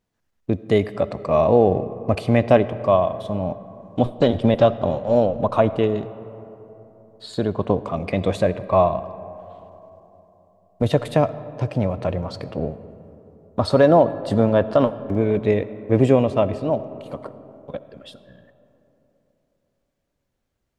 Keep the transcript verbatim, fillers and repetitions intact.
売っていくかとかを、まあ、決めたりとか、その、もうすでに決めてあったものを、まあ、改定することを検討したりとか、めちゃくちゃ多岐にわたりますけど、まあ、それの自分がやったの、ウェブで、ウェブ上のサービスの企画をやってましたね。